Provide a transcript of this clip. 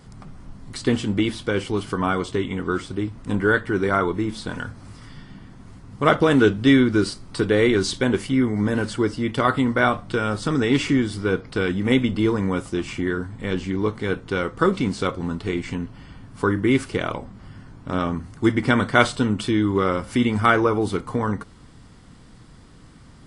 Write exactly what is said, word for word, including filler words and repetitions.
Extension Beef Specialist from Iowa State University, and Director of the Iowa Beef Center. What I plan to do this today is spend a few minutes with you talking about uh, some of the issues that uh, you may be dealing with this year as you look at uh, protein supplementation for your beef cattle. Um, we've become accustomed to uh, feeding high levels of corn